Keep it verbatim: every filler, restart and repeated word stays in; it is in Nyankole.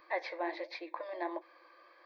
aha kibanja ky'ikumi na mukaaga.